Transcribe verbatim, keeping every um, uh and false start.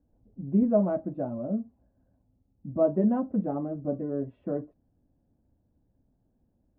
These are my pajamas, but they're not pajamas, but they're shirts